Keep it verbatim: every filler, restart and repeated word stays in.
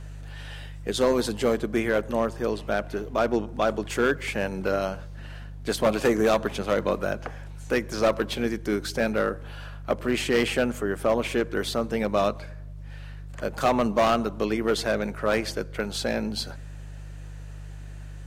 It's always a joy to be here at North Hills Baptist Bible Bible Church, and uh, just want to take the opportunity. Sorry about that. Take this opportunity to extend our appreciation for your fellowship. There's something about a common bond that believers have in Christ that transcends